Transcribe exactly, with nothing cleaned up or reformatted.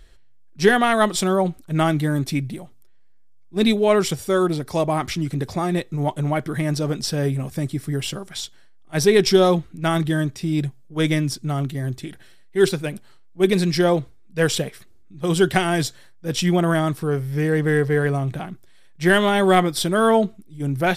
Jeremiah Robinson-Earl, a non-guaranteed deal. Lindy Waters the third is a club option. You can decline it and, and wipe your hands of it and say, you know, thank you for your service. Isaiah Joe, non-guaranteed. Wiggins, non-guaranteed. Here's the thing. Wiggins and Joe, they're safe. Those are guys that you went around for a very, very, very long time. Jeremiah Robinson-Earl, you invest